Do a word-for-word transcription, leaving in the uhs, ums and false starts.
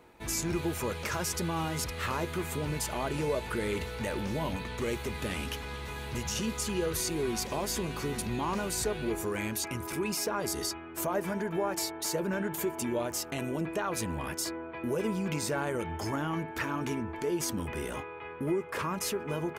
Suitable for a customized, high-performance audio upgrade that won't break the bank. The G T O series also includes mono subwoofer amps in three sizes: five hundred watts, seven hundred fifty watts, and one thousand watts. Whether you desire a ground-pounding bass mobile or concert-level